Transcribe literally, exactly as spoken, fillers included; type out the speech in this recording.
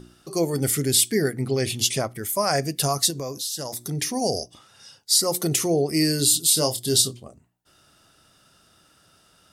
Look over in the fruit of the Spirit in Galatians chapter five, it talks about self-control. Self-control is self-discipline.